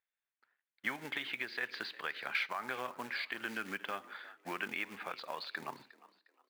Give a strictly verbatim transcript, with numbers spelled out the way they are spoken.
Jugendliche Gesetzesbrecher, Schwangere und stillende Mütter wurden ebenfalls ausgenommen.